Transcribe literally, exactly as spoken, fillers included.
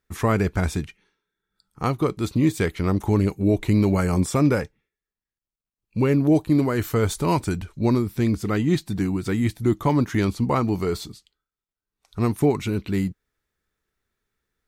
Friday passage. I've got this new section, I'm calling it Walking the Way on Sunday. When Walking the Way first started, one of the things that I used to do was I used to do a commentary on some Bible verses. And unfortunately,